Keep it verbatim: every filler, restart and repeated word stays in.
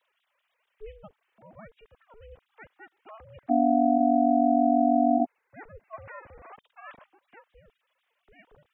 We look forward to the coming Christmas song with you.